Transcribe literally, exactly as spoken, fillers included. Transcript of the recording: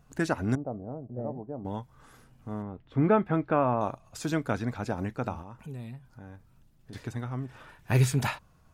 되지 않는다면 네. 제가 보기엔 뭐 어, 중간 평가 수준까지는 가지 않을 거다. 네. 네, 이렇게 생각합니다. 알겠습니다.